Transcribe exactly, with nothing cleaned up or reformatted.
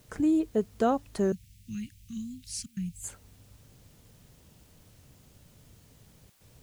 quickly adopted by all sides.